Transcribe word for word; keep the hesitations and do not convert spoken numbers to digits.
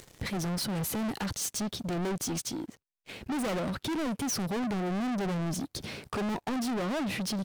présent sur la scène artistique des late sixties. Mais alors, quel a été son rôle dans le monde de la musique? Comment Andy Warhol fut-il